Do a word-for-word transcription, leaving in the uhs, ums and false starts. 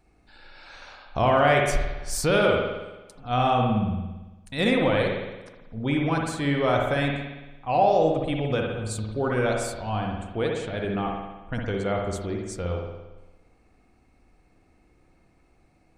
All right, so um, anyway, we want to uh, thank all the people that have supported us on Twitch. I did not print those out this week, so